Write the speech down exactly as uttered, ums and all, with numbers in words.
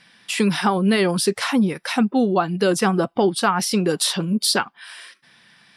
讯还有内容是看也看不完的这样的爆炸性的成长。